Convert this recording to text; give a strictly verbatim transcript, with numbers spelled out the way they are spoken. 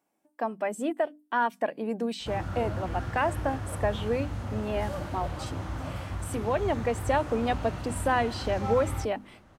Композитор, автор и ведущая этого подкаста «Скажи, не молчи». Сегодня в гостях у меня потрясающая гостья